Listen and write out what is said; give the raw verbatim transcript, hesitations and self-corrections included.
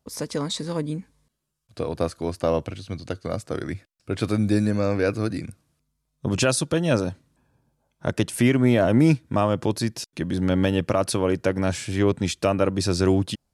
v podstate len šesť hodín. Tá otázka ostáva, prečo sme to takto nastavili. Prečo ten deň nemá viac hodín? Lebo čas sú peniaze. A keď firmy aj my máme pocit, keby sme menej pracovali, tak náš životný štandard by sa zrútil.